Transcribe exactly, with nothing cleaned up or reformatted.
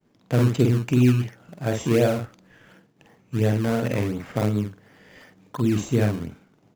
Tan Cheng Kee, Aisyah Lyana and Fang Guixiang.